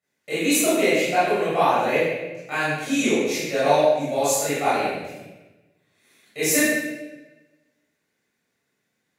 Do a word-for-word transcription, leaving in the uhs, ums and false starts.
E visto che hai citato mio padre, anch'io citerò i vostri parenti. E se